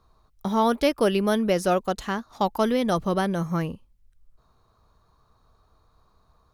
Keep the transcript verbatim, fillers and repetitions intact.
হওঁতে কলিমন বেজৰ কথা সকলোৱে নভৱা নহয়